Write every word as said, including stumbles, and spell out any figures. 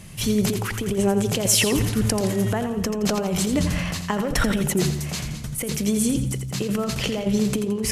puis d'écouter les indications tout en vous baladant dans la ville à votre rythme. Cette visite évoque la vie des mousquetaires